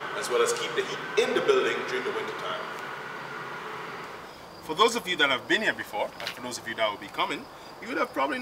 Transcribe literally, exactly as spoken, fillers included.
as well as keep the heat in the building during the winter time. For those of you that have been here before, and for those of you that will be coming, you would have probably